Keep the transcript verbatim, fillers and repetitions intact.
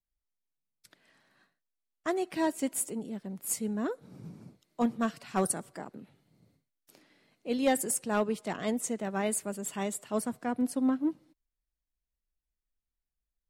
Annika sitzt in ihrem Zimmer und macht Hausaufgaben. Elias ist, glaube ich, der Einzige, der weiß, was es heißt, Hausaufgaben zu machen.